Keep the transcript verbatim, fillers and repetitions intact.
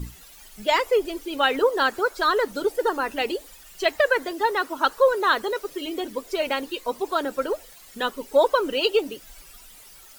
Gas agency వాళ్ళు నాతో చాలా దురుసుగా మాట్లాడి, చట్టబద్ధంగా నాకు హక్కు ఉన్న అదనపు సిలిండర్ బుక్ చేయడానికి ఒప్పుకోనప్పుడు నాకు కోపం రేగింది.